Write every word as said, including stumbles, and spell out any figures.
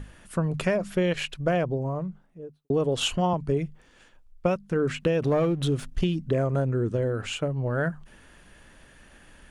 From Catfish to Babylon, it's a little swampy, but there's dead loads of peat down under there somewhere.